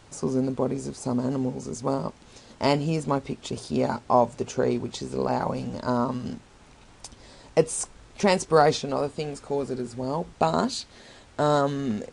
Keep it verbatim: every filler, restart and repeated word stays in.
in the bodies of some animals as well. And here's my picture here of the tree, which is allowing, um, it's transpiration, other things cause it as well, but um,